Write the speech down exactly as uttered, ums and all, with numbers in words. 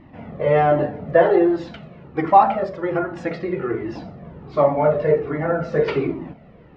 And that is, the clock has three hundred sixty degrees, so I'm going to take three hundred sixty